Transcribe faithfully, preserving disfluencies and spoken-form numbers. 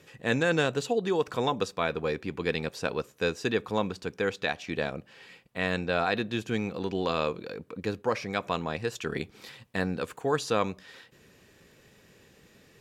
And then uh, this whole deal with Columbus, by the way, people getting upset with. The city of Columbus took their statue down. And uh, I did just doing a little, uh, I guess, brushing up on my history. And, of course, um,